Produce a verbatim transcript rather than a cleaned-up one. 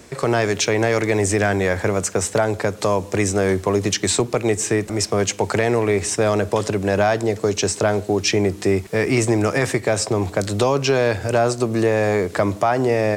Ako najveća i najorganiziranija hrvatska stranka, to priznaju i politički suparnici. Mi smo već pokrenuli sve one potrebne radnje koje će stranku učiniti iznimno efikasnom kad dođe razdoblje kampanje.